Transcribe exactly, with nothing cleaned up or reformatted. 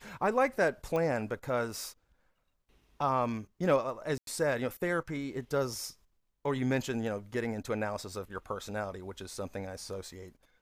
I like that plan because, um, you know, as you said, you know, therapy, it does, or you mentioned, you know, getting into analysis of your personality, which is something I associate